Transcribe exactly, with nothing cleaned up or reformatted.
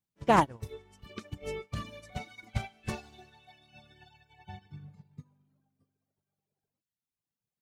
Caro.